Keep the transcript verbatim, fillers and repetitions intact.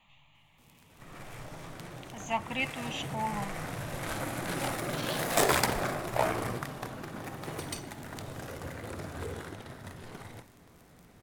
закрытую школу.